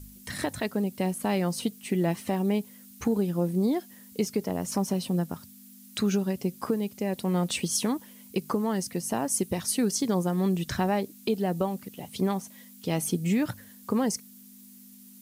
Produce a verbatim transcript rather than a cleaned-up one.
très très connecté à ça et ensuite tu l'as fermé pour y revenir? Est-ce que tu as la sensation d'avoir toujours été connecté à ton intuition? Et comment est-ce que ça s'est perçu aussi dans un monde du travail et de la banque, de la finance qui est assez dur? Comment est-ce que